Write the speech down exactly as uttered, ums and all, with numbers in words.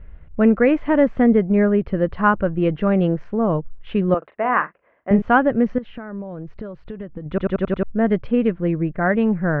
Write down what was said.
When Grace had ascended nearly to the top of the adjoining slope, she looked back and saw that Missus Charmone still stood at the door, meditatively regarding her.